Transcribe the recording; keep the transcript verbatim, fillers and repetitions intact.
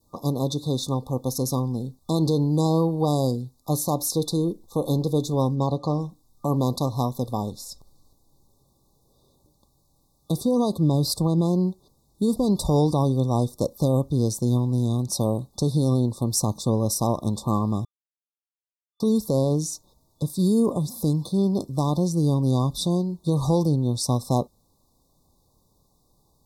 and educational purposes only, and in no way a substitute for individual medical or mental health advice. If you're like most women, you've been told all your life that therapy is the only answer to healing from sexual assault and trauma. Truth is, if you are thinking that is the only option, you're holding yourself up.